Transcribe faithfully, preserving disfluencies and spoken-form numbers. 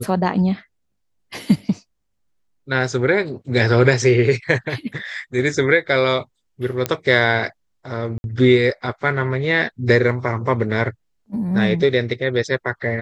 sodanya. Nah, sebenarnya nggak soda sih. Jadi sebenarnya kalau bir peletok ya uh, bir apa namanya dari rempah-rempah benar. Nah, itu Hmm. identiknya biasanya pakai